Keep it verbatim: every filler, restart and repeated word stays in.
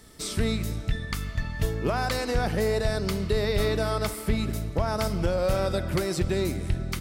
Street, light in your head and dead on her feet while another crazy day